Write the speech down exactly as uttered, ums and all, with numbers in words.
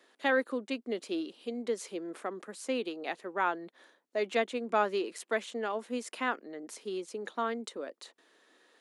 Clerical dignity hinders him from proceeding at a run, though judging by the expression of his countenance he is inclined to it.